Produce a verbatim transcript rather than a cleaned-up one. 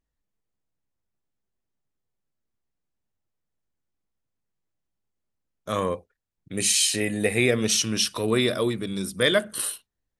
اه، مش اللي هي مش مش قوية قوي بالنسبة لك.